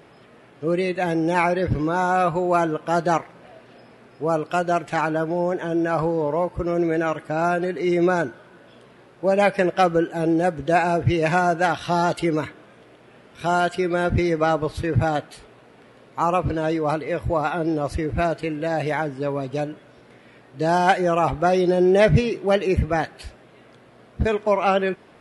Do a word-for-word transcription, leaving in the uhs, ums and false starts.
نريد أن نعرف ما هو القدر. والقدر تعلمون أنه ركن من أركان الإيمان. ولكن قبل أن نبدأ في هذا خاتمة خاتمة في باب الصفات. عرفنا أيها الإخوة أن صفات الله عز وجل دائرة بين النفي والإثبات في القرآن.